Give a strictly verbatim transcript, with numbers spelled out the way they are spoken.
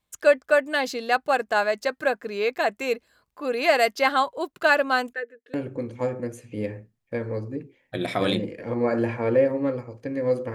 कटकट नाशिल्ल्या परताव्याचे प्रक्रियेखातीर कुरियराचे हांव उपकार मानतां तितले. أنا اللي كنت حاطط نفسي فيها، فاهم قصدي؟ اللي حواليه. يعني هم اللي حواليّا هم اللي حاطينّي غصب